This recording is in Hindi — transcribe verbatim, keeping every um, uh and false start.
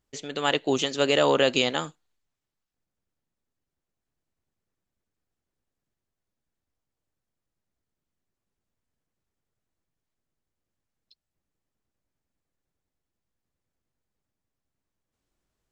इसमें तुम्हारे क्वेश्चंस वगैरह हो रखे हैं ना।